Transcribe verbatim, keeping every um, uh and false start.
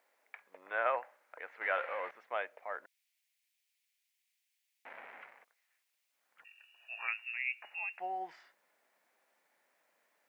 No, I guess we got it. Oh, is this my partner? Bulls.